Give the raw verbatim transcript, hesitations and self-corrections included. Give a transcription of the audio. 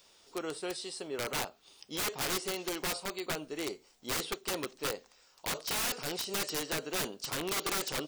그릇을 씻음이로라. 이에 바리새인들과 서기관들이 예수께 묻되 어찌하여 당신의 제자들은 장로들의 전